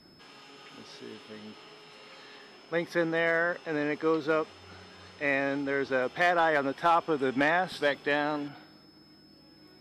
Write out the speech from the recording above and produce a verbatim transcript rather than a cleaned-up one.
Let's see if I can... Links in there, and then it goes up, and there's a pad eye on the top of the mast. Back down.